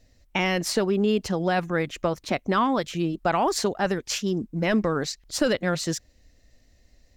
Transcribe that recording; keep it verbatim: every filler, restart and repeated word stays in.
And so we need to leverage both technology, but also other team members so that nurses